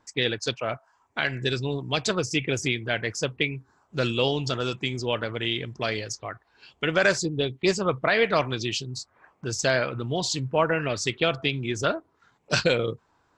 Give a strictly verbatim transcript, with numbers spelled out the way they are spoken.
scale, et cetera. And there is no much of a secrecy in that, excepting the loans and other things what every employee has got. But whereas in the case of a private organizations, the, the most important or secure thing is a